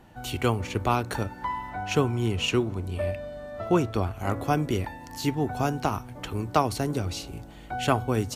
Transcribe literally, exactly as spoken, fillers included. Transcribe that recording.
体重十八克，寿命十五年，喙短而宽扁，基部宽大，呈倒三角形，上喙